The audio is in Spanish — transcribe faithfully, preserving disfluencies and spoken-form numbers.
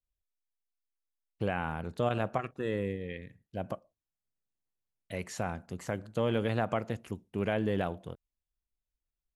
Claro, toda la parte, la, pa- exacto, exacto, todo lo que es la parte estructural del auto.